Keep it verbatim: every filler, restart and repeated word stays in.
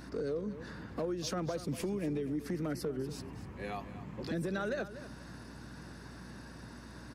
What the hell? I was just trying to buy some food and they refused my service. Yeah. And then I left.